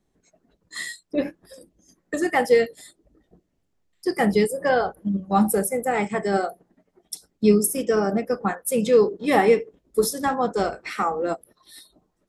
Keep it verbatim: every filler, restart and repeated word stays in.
就可是感觉就感觉这个嗯，王者现在它的游戏的那个环境就越来越不是那么的好了。